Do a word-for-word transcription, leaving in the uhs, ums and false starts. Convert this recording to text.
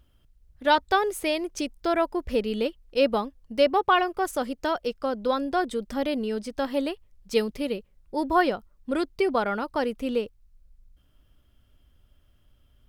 ରତନ୍ ସେନ୍ ଚିତ୍ତୋରକୁ ଫେରିଲେ ଏବଂ ଦେବପାଳଙ୍କ ସହିତ ଏକ ଦ୍ୱନ୍ଦ୍ୱ ଯୁଦ୍ଧରେ ନିୟୋଜିତ ହେଲେ, ଯେଉଁଥିରେ ଉଭୟ ମୃତ୍ୟୁବରଣ କରିଥିଲେ ।